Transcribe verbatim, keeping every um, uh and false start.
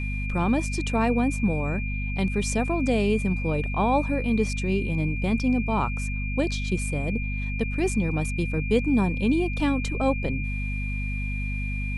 promised to try once more, and for several days employed all her industry in inventing a box, which, she said, the prisoner must be forbidden on any account to open.